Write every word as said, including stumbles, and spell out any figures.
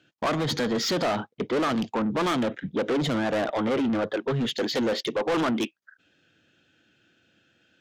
Arvestades seda, et elanikkond vananeb ja pensionäre on erinevatel põhjustel sellest juba kolmandik,